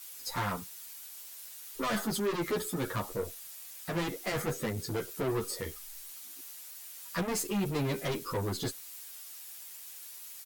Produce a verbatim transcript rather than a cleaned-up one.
the town. Life was really good for the couple, and they had everything to look forward to. And this evening in April was just